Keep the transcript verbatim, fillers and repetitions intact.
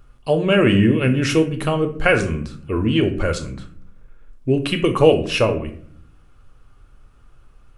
I'll marry you and you shall become a peasant, a real peasant. We'll keep a colt, shall we?